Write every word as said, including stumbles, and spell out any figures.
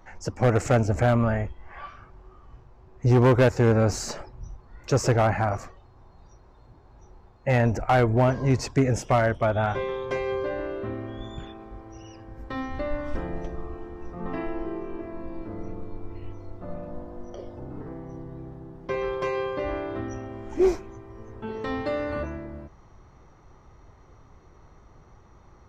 supportive friends and family, you will get through this just like I have. And I want you to be inspired by that.